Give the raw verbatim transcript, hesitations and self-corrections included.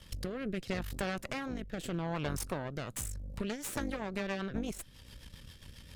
Rektor bekräftar att en i personalen skadats. Polisen jagar en miss